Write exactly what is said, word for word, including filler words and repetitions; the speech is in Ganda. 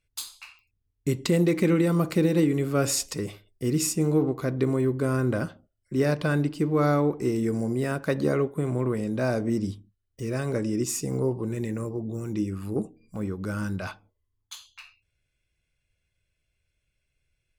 Ettendekero lya Makerere University erisinga obukadde mu Uganda lyatandikibwawo eyo mu myaka gya lukumi mu lwenda abiri era nga lye lisinga obunene n'obugundiivu mu Uganda.